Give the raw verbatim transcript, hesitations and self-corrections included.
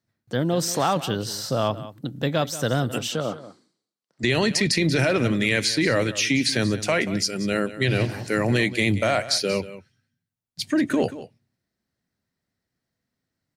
they're no slouches. So big ups to them for sure. The only two teams ahead of them in the A F C are the Chiefs and the Titans, and they're, you know, they're only a game back. So it's pretty cool.